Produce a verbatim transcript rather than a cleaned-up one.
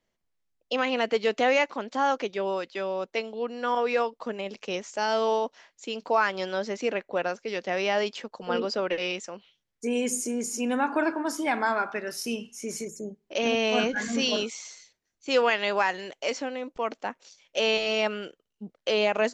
Imagínate, yo te había contado que yo, yo tengo un novio con el que he estado cinco años. No sé si recuerdas que yo te había dicho como algo Sí, sobre eso. sí, sí, sí, no me acuerdo cómo se llamaba, pero sí, sí, sí, sí. No Eh, importa, no sí, importa. s- sí, bueno, igual, eso no importa. Em, eh,